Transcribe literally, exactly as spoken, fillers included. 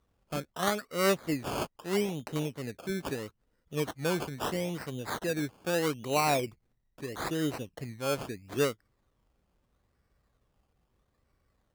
An unearthly scream came from the creature, and its motion changed from a steady forward glide to a series of convulsive jerks.